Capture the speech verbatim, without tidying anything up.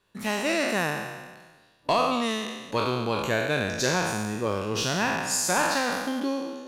آبینه با دنبال کردن جهت نگاه روشن است سر چرخوند و